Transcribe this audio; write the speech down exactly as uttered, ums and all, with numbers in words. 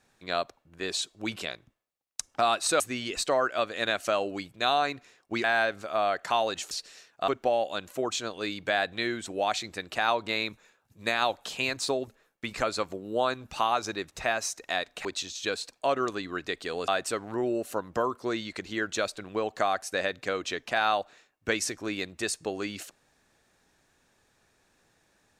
up this weekend. Uh, so the start of N F L Week nine, we have uh, college uh, football. Unfortunately, bad news. Washington-Cal game now canceled because of one positive test at Cal, which is just utterly ridiculous. Uh, it's a rule from Berkeley. You could hear Justin Wilcox, the head coach at Cal, basically in disbelief